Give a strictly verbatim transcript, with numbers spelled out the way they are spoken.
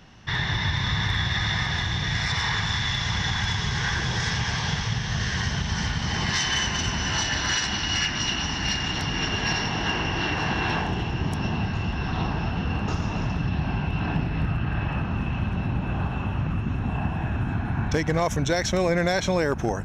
Taking off from Jacksonville International Airport.